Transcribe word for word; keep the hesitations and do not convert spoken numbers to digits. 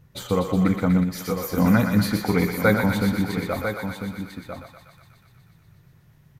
la pubblica amministrazione in sicurezza e con semplicità.